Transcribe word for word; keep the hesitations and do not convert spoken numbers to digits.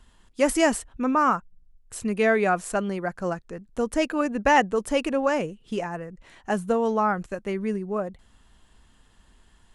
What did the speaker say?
Yes, yes, Mama, Snegiryov suddenly recollected. They'll take away the bed, they'll take it away, he added, as though alarmed that they really would.